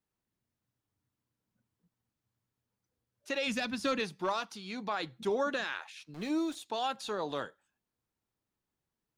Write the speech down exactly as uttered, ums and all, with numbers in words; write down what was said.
Today's episode is brought to you by DoorDash. New sponsor alert.